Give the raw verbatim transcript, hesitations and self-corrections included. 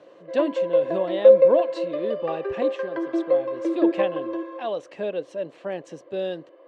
Don't You Know Who I Am, brought to you by Patreon subscribers Phil Cannon, Alice Curtis and Francis Burns.